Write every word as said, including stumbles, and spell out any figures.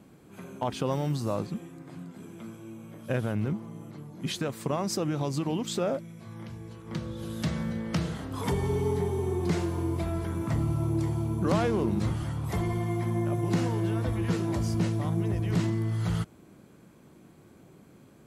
parçalamamız lazım. Efendim. İşte Fransa bir hazır olursa Rival mı? Ya bunun olacağını biliyordum aslında. Tahmin ediyorum.